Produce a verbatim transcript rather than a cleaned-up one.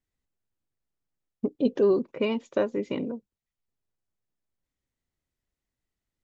¿Y tú qué estás diciendo?